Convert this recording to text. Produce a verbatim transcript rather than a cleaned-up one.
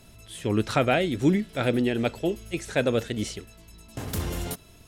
sur le travail voulu par Emmanuel Macron, extrait dans votre édition.